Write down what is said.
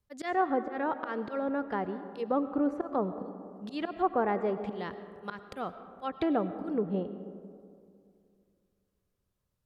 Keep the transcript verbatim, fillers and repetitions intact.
ହଜାର ହଜାର ଆନ୍ଦୋଳନକାରୀ ଏବଂ କୃଷକଙ୍କୁ ଗିରଫ କରାଯାଇଥିଲା, ମାତ୍ର ପଟେଲଙ୍କୁ ନୁହେଁ।